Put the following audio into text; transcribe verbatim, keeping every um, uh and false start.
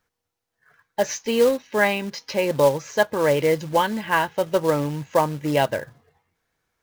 A steel-framed table separated one half of the room from the other.